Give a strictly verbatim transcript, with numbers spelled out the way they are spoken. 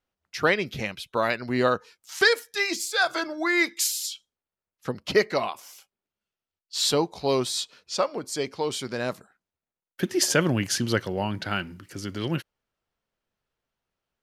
training camps, Brian. We are fifty-seven weeks from kickoff. So close. Some would say closer than ever. fifty-seven weeks seems like a long time because there's only